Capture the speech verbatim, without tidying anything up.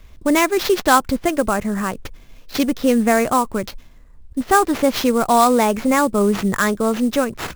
Whenever she stopped to think about her height, she became very awkward, and felt as if she were all legs and elbows and ankles and joints.